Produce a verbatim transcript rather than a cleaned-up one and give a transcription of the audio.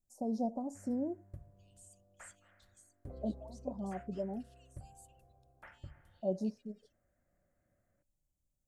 Isso aí já tá assim. É muito rápido, né? É difícil.